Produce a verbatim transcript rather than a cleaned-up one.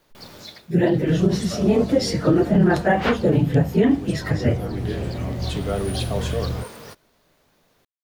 Durante los meses siguientes se conocen más datos de la inflación y escasez.